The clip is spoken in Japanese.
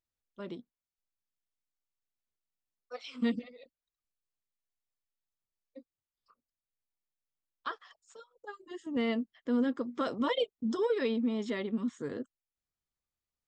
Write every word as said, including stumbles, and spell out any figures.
ぱり。あ、そうなんですね。でもなんかバ、バリ、どういうイメージあります？